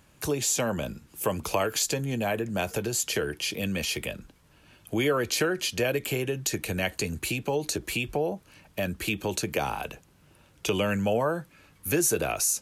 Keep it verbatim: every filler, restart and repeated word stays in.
weekly sermon from Clarkston United Methodist Church in Michigan. We are a church dedicated to connecting people to people and people to God. To learn more, visit us